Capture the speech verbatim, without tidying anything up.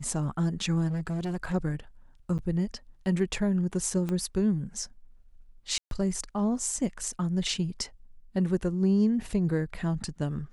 I saw Aunt Joanna go to the cupboard, open it, and return with the silver spoons. She placed all six on the sheet, and with a lean finger counted them.